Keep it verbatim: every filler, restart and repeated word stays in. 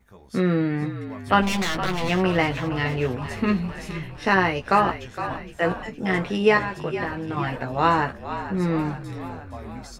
อืมตอนนี้นะตอนนี้ยังมีแรงทำงานอยู่ใช่ก็แต่งานที่ยากกดดันหน่อยแต่ว่าอืม